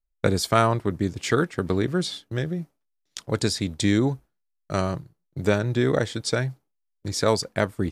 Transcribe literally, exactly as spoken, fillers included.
that is found would be the church or believers, maybe. What does he do? Um, then do, I should say. He sells everything.